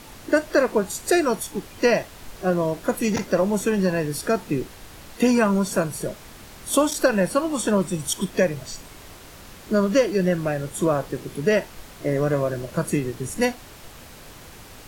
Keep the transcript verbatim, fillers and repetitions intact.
だったらこれちっちゃいのを作って、あの、担いでいったら面白いんじゃないですかっていう提案をしたんですよ。そうしたらね、その年のうちに作ってありました。なので、よねんまえのツアーということで、えー、我々も担いでですね、